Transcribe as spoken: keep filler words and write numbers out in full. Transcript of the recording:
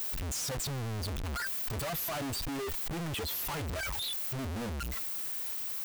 in setting rules of life. With our fighting spirit, we can just fight battles. We win.